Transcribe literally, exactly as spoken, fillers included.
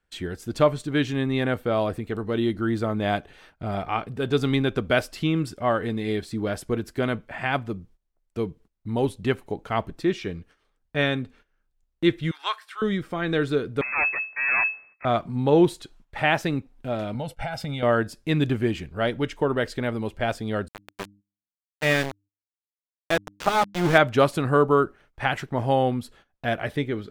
this year. It's the toughest division in the N F L. I think everybody agrees on that. Uh, I, that doesn't mean that the best teams are in the A F C West, but it's going to have the the most difficult competition. And if you look through, you find there's a the uh, most passing uh, most passing yards in the division, right? Which quarterback's going to have the most passing yards? And at the top, you have Justin Herbert, Patrick Mahomes. At I think it was